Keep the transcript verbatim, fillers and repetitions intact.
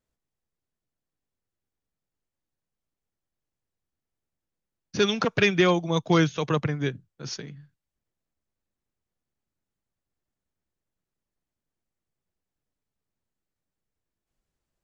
Você nunca aprendeu alguma coisa só pra aprender, assim.